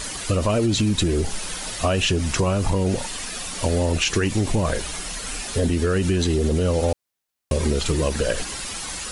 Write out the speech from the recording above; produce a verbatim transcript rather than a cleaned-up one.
But if I was you two, I should drive home along straight and quiet and be very busy in the mill all of Mister Loveday.